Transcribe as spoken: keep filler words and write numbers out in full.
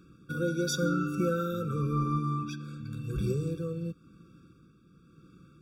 Reyes ancianos que murieron